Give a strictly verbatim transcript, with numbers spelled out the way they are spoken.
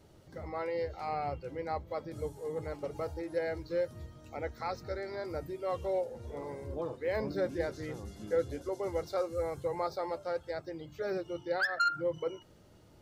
અમારી આ જમીન આપવાથી લોકોને બરબાદ થઈ જાય એમ છે અને ખાસ કરીને નદીનો આખો વેન છે ત્યાંથી જેટલો પણ વરસાદ ચોમાસામાં થાય ત્યાંથી નીકળે છે તો ત્યાં જો બંધ